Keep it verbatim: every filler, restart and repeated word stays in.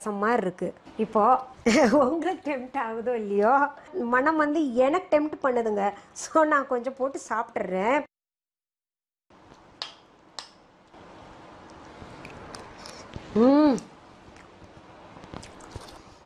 மாதிரி இருக்கு. இப்போ உங்களுக்கு டெம்ப்ட் ஆகுதோ இல்லையோ, மனம் வந்து எனக்கு டெம்ப்ட் பண்ணுதுங்க. ஸோ நான் கொஞ்சம் போட்டு சாப்பிட்றேன். ம்